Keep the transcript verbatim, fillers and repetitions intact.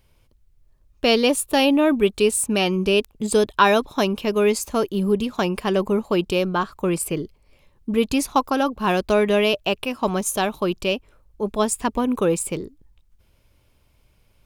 পেলেষ্টাইনৰ British mandate, য'ত আৰৱ সংখ্যাগৰিষ্ঠ ইহুদী সংখ্যালঘুৰ সৈতে বাস কৰিছিল, ব্ৰিটিছসকলক ভাৰতৰ দৰে একে সমস্যাৰ সৈতে উপস্থাপন কৰিছিল।